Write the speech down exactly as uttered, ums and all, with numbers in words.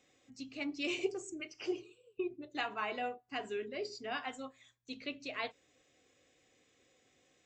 Die kennt jedes Mitglied mittlerweile persönlich, ne? Also die kriegt die